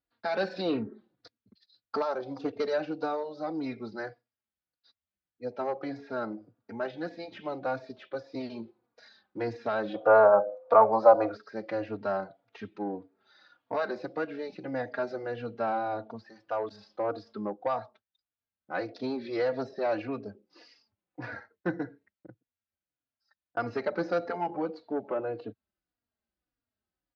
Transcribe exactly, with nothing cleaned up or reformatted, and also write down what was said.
Cara, assim, claro, a gente ia querer ajudar os amigos, né? Eu tava pensando, imagina se a gente mandasse, tipo assim, mensagem pra, pra alguns amigos que você quer ajudar. Tipo, olha, você pode vir aqui na minha casa me ajudar a consertar os stories do meu quarto? Aí quem vier você ajuda. A não ser que a pessoa tenha uma boa desculpa, né? Tipo,